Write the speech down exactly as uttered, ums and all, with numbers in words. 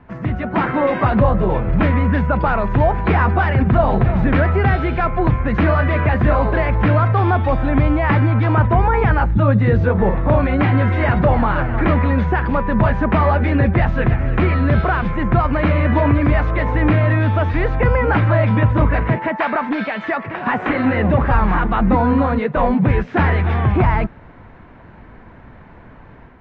Видите плохую погоду, вывезешь за пару слов, я парень зол. Живете ради капусты, человек-козел. Трек килотонна, после меня одни гематомы. Я на студии живу, у меня не все дома. Круглин, шахматы, больше половины пешек. Сильный прав, здесь главное еблом не мешкать. Все меряются шишками на своих бицухах. Хотя брав не качок, а сильный духом. Об одном, но не том вы шарик. Я